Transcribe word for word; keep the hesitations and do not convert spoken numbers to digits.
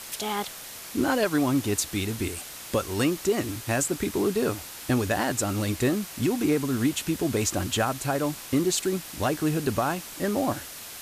Dad. Not everyone gets B two B, but LinkedIn has the people who do. And with ads on LinkedIn, you'll be able to reach people based on job title, industry, likelihood to buy, and more.